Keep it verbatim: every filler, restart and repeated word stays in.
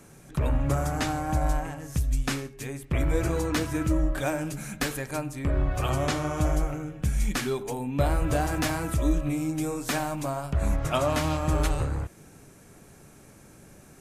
Con más billetes, primero les educan, les dejan sin pan, y luego mandan a sus niños a matar.